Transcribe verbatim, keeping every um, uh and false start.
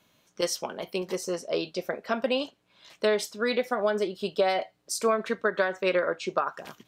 this one. I think this is a different company. There's three different ones that you could get: Stormtrooper, Darth Vader, or Chewbacca.